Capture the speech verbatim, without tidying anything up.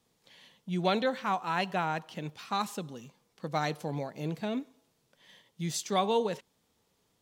You wonder how I, God, can possibly provide for more income. You struggle with